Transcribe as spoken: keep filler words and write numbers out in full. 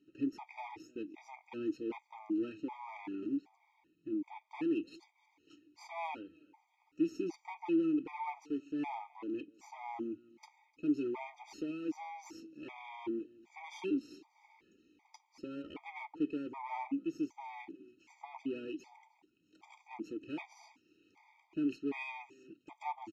It's that guys are right around and finished. So, this is probably one of the best we found, and it um, comes in a range of sizes and finishes. So, I'll click over one. This is the forty-eight pencil case. Comes with a double